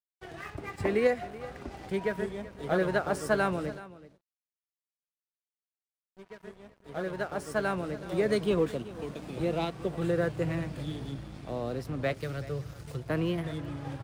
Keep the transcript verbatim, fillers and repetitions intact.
चलिए ठीक है फिर, अलविदा, अस्सलाम वालेकुम। अलविदा, अस्सलाम वालेकुम। ये देखिए होटल, ये रात को खुले रहते हैं और इसमें बैक कैमरा तो खुलता नहीं है।